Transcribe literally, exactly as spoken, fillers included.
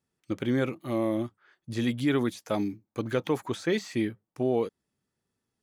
Например, э, делегировать там подготовку сессии по